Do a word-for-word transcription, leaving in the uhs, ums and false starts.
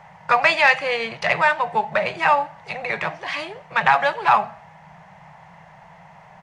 Còn bây giờ thì trải qua một cuộc bể dâu, những điều trông thấy mà đau đớn lòng.